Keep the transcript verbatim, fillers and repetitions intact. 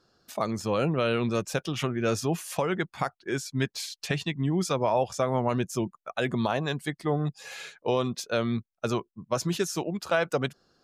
fangen sollen, weil unser Zettel schon wieder so vollgepackt ist mit Technik-News, aber auch, sagen wir mal, mit so allgemeinen Entwicklungen. Und ähm, also was mich jetzt so umtreibt, damit